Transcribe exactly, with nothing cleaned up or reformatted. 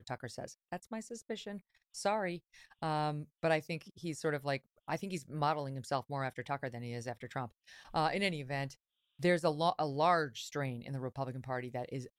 Tucker says. That's my suspicion. Sorry. Um, but I think he's sort of like, I think he's modeling himself more after Tucker than he is after Trump. Uh, in any event, there's a, lo- a large strain in the Republican Party that is